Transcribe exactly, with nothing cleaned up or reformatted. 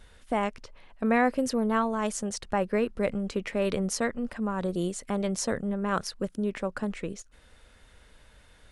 fact, Americans were now licensed by Great Britain to trade in certain commodities and in certain amounts with neutral countries.